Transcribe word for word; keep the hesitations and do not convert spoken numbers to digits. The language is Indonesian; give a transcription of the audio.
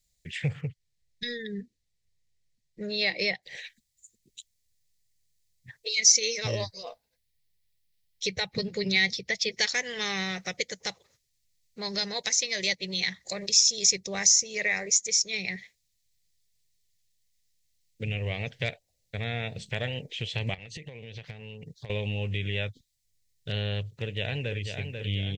Hmm, iya, iya, iya sih kalau Iya. kita pun punya cita-cita kan, eh, tapi tetap mau nggak mau pasti ngelihat ini ya, kondisi, situasi, realistisnya ya. Benar banget Kak. Karena sekarang susah banget sih kalau misalkan kalau mau dilihat eh, pekerjaan dari segi